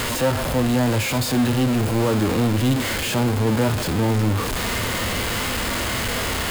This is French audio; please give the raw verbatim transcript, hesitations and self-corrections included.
Serre provient la chancellerie du roi de Hongrie, Charles Robert d'Anjou.